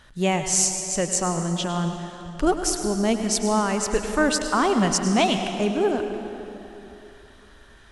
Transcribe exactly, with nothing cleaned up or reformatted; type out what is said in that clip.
Yes, said Solomon John, books will make us wise, but first I must make a book.